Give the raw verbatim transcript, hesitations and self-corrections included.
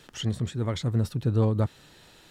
przeniosłem się do Warszawy na studia do, do